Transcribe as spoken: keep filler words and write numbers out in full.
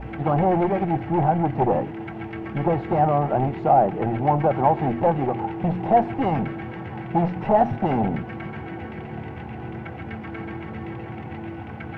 You go, hey, maybe I can do three hundred today. You guys stand on, on each side, and he's warmed up, and also he's testing. You go, he's testing. He's testing.